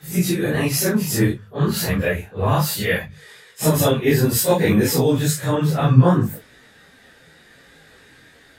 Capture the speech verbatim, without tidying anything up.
fifty-two and A seventy-two on the same day last year. Samsung isn't stopping, this all just comes a month